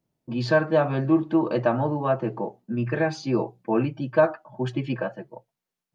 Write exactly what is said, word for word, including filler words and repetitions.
Gizartea beldurtu eta modu bateko migrazio politikak justifikatzeko.